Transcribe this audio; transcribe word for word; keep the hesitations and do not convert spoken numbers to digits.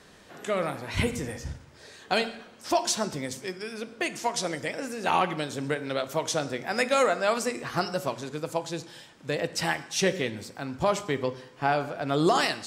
God, I hated it. I mean, fox hunting is... There's a big fox hunting thing. There's these arguments in Britain about fox hunting. And they go around, they obviously hunt the foxes because the foxes, they attack chickens. And posh people have an alliance